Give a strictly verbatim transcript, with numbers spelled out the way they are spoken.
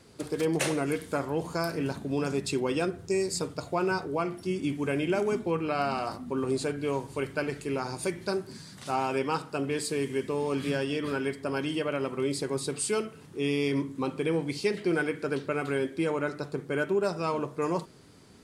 Tenemos una alerta roja en las comunas de Chiguayante, Santa Juana, Hualqui y Curanilahue por, la, por los incendios forestales que las afectan. Además, también se decretó el día de ayer una alerta amarilla para la provincia de Concepción. Eh, mantenemos vigente una alerta temprana preventiva por altas temperaturas, dados los pronósticos.